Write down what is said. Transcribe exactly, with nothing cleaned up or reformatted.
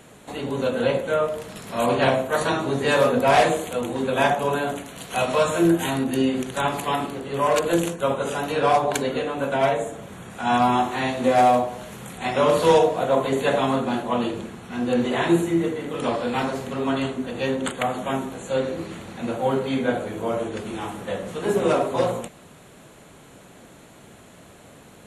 Who is the director? Uh, we have Prashant, who is here on the dais, uh, who is the lab donor uh, person, and the transplant urologist, Doctor Sanjay Rao, who is again on the dais, uh, and uh, and also uh, Doctor Isya Thomas, my colleague. And then the anesthesia people, Doctor Naga Subramaniam, again transplant surgeon, and the whole team that we've got is looking after that. So this is our first.